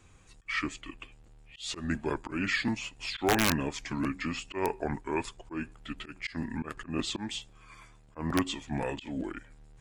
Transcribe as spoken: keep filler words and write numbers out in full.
shifted, sending vibrations strong enough to register on earthquake detection mechanisms hundreds of miles away.